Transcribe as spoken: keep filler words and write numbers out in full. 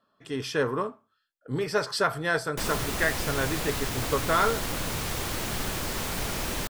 και η Chevron. Μη σας ξαφνιάσαν ξαφνικά και ξαναδείτε και στην Total.